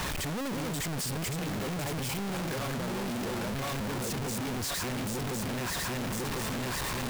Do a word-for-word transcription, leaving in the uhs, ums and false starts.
to really the instruments is interesting. I came under on the radio, and I was able to be in this kind of, this kind of, this kind of,